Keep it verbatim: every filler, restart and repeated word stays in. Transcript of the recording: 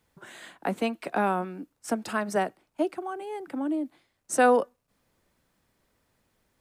I think um, sometimes that, hey, come on in, come on in. So